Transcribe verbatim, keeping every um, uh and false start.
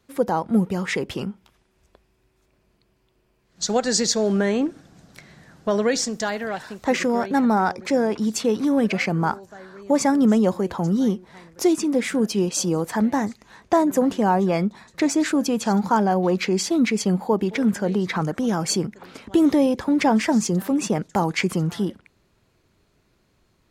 复到目标水平。So what does this all mean? Well, the recent data, I think. 他说：“那么这一切意味着什么？我想你们也会同意，最近的数据喜忧参半。但总体而言，这些数据强化了维持限制性货币政策立场的必要性，并对通胀上行风险保持警惕。”